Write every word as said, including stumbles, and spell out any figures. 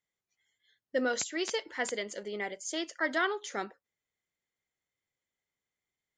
The most recent Presidents of the United States are Donald Trump,